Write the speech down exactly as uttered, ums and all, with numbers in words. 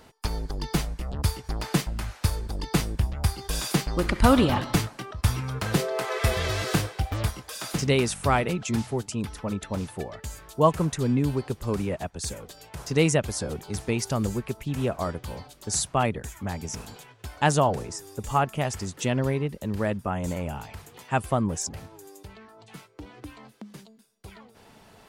Wikipedia. Today is Friday, June fourteenth, twenty twenty-four. Welcome to a new Wikipedia episode. Today's episode is based on the Wikipedia article, The Spider Magazine. As always, the podcast is generated and read by an A I. Have fun listening.